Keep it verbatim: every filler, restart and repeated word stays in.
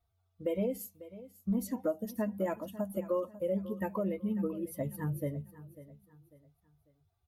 Berez, meza protestanteak ospatzeko eraikitako lehenengo eliza izan zen.